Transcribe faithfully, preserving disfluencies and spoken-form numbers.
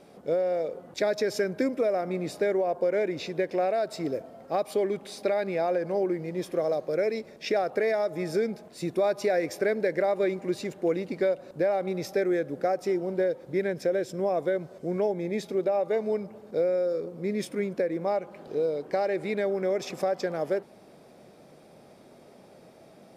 ceea ce se întâmplă la Ministerul Apărării și declarațiile absolut stranii ale noului ministru al apărării, și a treia vizând situația extrem de gravă, inclusiv politică, de la Ministerul Educației, unde, bineînțeles, nu avem un nou ministru, dar avem un uh, ministru interimar uh, care vine uneori și face navet.